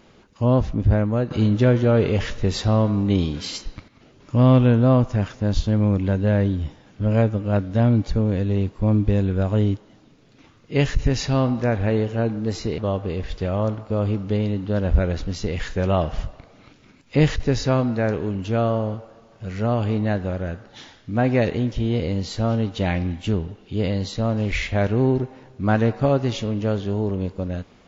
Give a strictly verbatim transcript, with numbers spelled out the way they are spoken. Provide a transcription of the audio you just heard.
قاف می‌فرماید اینجا جای اختصام نیست. قال لا تختصموا لدی وقد قدمت الیکم بالوعید. اختصام در حقیقت مثل باب افتعال گاهی بین دو نفر است، مثل اختلاف. اختصام در اونجا راهی ندارد مگر اینکه یه انسان جنگجو، یه انسان شرور، ملکاتش اونجا ظهور میکند.